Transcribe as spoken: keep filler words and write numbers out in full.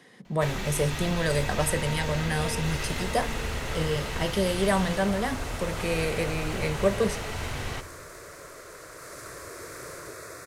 bueno, ese estímulo que capaz se tenía con una dosis más chiquita, eh, hay que ir aumentándola, porque el, el cuerpo es